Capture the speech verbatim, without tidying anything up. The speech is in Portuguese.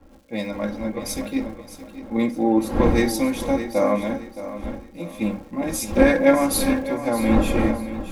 Pena, mas o negócio é que o- os Correios são estatal, né? Enfim, mas é, é um assunto realmente